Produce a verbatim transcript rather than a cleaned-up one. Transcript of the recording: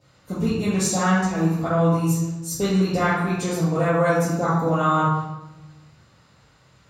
completely understand how you've got all these spindly dark creatures and whatever else you've got going on.